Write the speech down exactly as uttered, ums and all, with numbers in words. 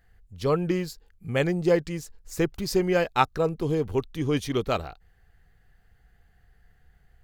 jaundice, meningitis, সেপ্টিসেমিয়ায় আক্রান্ত হয়ে ভর্তি হয়েছিল তারা